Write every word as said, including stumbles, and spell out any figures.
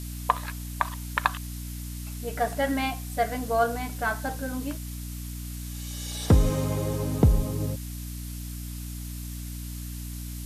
ये कस्टर्ड मैं serving bowl में ट्रांसफ़र करूँगी।